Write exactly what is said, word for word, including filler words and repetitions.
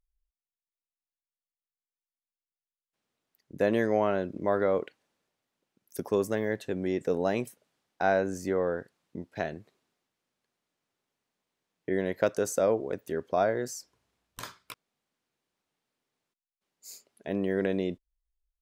Then you're going to mark out the clotheslinger to be the length as your pen. You're going to cut this out with your pliers, and you're going to need